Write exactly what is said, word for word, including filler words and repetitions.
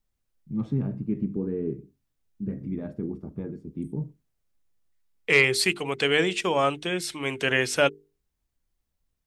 No sé a ti qué tipo de, de actividades te gusta hacer de este tipo. Eh, sí, como te había dicho antes, me interesa